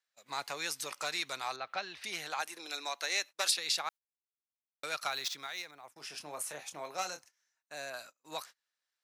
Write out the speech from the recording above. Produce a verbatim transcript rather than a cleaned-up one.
معناتها يصدر قريبا على الأقل، فيه العديد من المعطيات، برشا إشاعات المواقع الاجتماعية ما نعرفوش شنو هو الصحيح شنو هو الغلط. آه وقت